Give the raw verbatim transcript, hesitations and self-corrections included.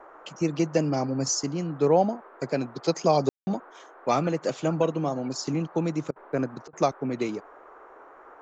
كتير جدًا مع ممثلين دراما، فكانت بتطلع دراما، وعملت أفلام برضه مع ممثلين كوميدي، فكانت بتطلع كوميدية.